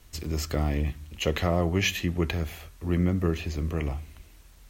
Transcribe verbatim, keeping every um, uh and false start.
In the sky, G'Kar wished he would have remembered his umbrella.